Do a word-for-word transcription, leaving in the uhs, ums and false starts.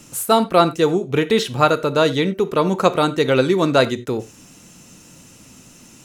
Assam ಪ್ರಾಂತ್ಯವು British ಭಾರತದ ಎಂಟು ಪ್ರಮುಖ ಪ್ರಾಂತ್ಯಗಳಲ್ಲಿ ಒಂದಾಗಿತ್ತು.